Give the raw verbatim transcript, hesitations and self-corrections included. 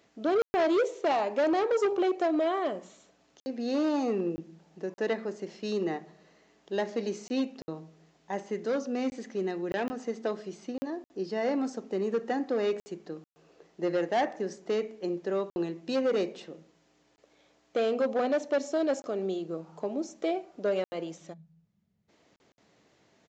Dona Larissa, ganamos un pleito más. ¡Qué bien, doctora Josefina! La felicito. Hace dos meses que inauguramos esta oficina y ya hemos obtenido tanto éxito. De verdad que usted entró con el pie derecho. Tengo buenas personas conmigo, como usted, doña Marisa.